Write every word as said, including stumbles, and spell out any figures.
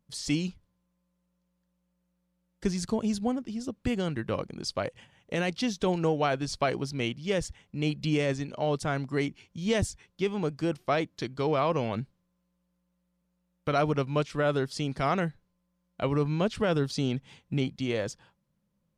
see, because he's going, he's one of the, he's a big underdog in this fight. And I just don't know why this fight was made. Yes, Nate Diaz, an all-time great. Yes, give him a good fight to go out on. But I would have much rather have seen Conor. I would have much rather have seen Nate Diaz.